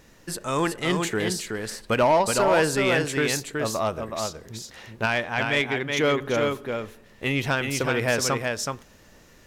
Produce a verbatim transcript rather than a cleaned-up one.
his own, his interest, own interest, but also, but also as the as interest, interest of others. Of others. Now, I, I, now, make, I a make a joke, joke of, of anytime, anytime somebody has somebody some, has something